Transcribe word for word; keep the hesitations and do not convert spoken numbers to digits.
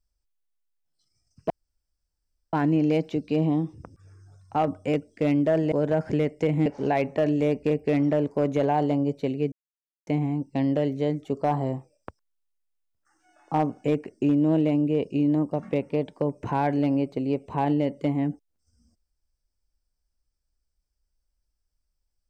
पानी ले चुके हैं। अब एक कैंडल को रख लेते हैं, एक लाइटर लेके कैंडल को जला लेंगे। चलिए देखते हैं, कैंडल जल चुका है। अब एक इनो लेंगे, इनो का पैकेट को फाड़ लेंगे। चलिए फाड़ लेते हैं।